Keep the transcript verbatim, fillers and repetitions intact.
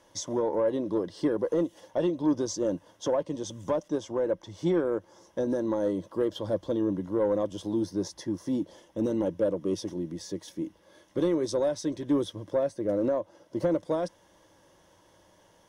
will, or I didn't glue it here, but any, I didn't glue this in, so I can just butt this right up to here, and then my grapes will have plenty of room to grow, and I'll just lose this two feet, and then my bed will basically be six feet. But anyways, the last thing to do is put plastic on it. Now, the kind of plastic